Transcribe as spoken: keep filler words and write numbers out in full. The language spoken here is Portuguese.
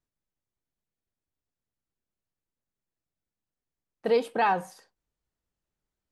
Três prazos.